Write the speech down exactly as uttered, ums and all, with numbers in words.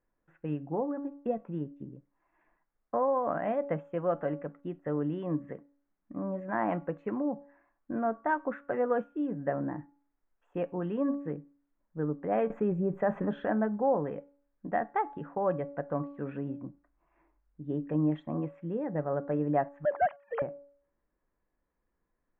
свои головы и ответили: «О, это всего только птица у линзы. Не знаем почему, но так уж повелось издавна. Все у линзы вылупляются из яйца совершенно голые, да так и ходят потом всю жизнь. Ей, конечно, не следовало появляться в